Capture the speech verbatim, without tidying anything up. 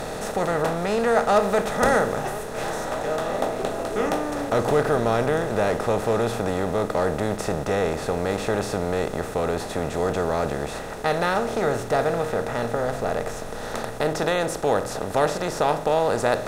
for the remainder of the term. A quick reminder that club photos for the yearbook are due today, so make sure to submit your photos to Georgia Rogers. And now here is Devin with your Panther Athletics. And today in sports, varsity softball is at